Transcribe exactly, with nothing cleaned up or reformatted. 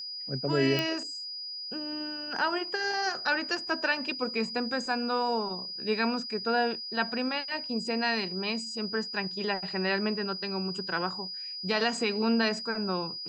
Cuéntame bien. Pues mm, ahorita, ahorita está tranqui porque está empezando, digamos que toda la primera quincena del mes siempre es tranquila, generalmente no tengo mucho trabajo. Ya la segunda es cuando